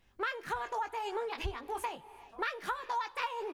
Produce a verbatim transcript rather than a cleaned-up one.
มันคือตัวจริงมึงอย่าเถียงกูสิมันคือตัวจริง